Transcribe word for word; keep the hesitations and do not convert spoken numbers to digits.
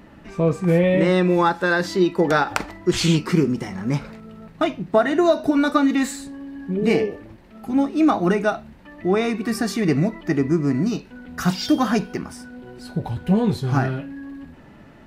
そうですね。ね、もう新しい子がうちに来るみたいなね。はい、バレルはこんな感じです。で、この今俺が親指と人差し指で持ってる部分にカットが入ってます。そこカットなんですよね。はい。